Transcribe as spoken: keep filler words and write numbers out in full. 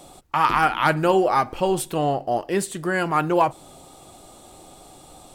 I, I, I know I post on, on Instagram. I know I